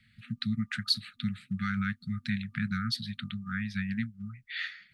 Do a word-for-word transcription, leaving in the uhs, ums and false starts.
futuro, o Trunks do futuro vai lá e corta ele em pedaços e tudo mais, aí ele morre.